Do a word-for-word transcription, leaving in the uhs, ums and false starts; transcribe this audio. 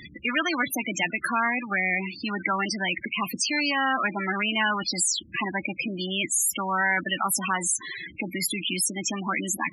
it really works like a debit card where you would go into like the cafeteria or the marina, which is kind of like a convenience store, but it also has the Booster Juice and the Tim Hortons, that